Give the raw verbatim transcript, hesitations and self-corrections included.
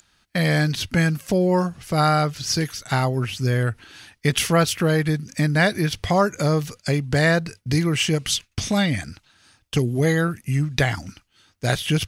and spend four, five, six hours there. It's frustrated, and that is part of a bad dealership's plan to wear you down. That's just